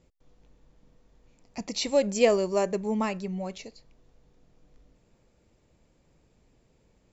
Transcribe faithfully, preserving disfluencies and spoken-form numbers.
а ты чего делаю влада бумаги мочит